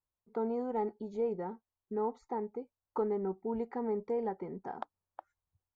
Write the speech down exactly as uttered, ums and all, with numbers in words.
Tony Durán y Lleida, no obstante, condenó públicamente el atentado.